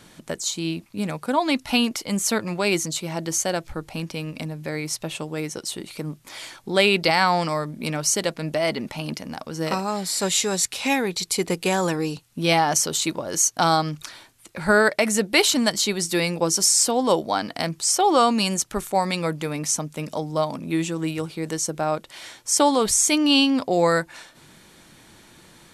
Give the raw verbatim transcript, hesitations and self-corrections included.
that she, you know, could only paint in certain ways, and she had to set up her painting in a very special way so she can lay down or, you know, sit up in bed and paint, and that was it. Oh, so she was carried to the gallery. Yeah, so she was. Um, her exhibition that she was doing was a solo one, and solo means performing or doing something alone. Usually you'll hear this about solo singing or